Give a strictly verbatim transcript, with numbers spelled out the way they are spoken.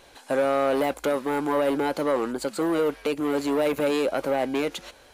र ल्यापटपमा मोबाइलमा अथवा भन्न सक्छौं यो टेक्नोलोजी वाइफाई अथवा नेट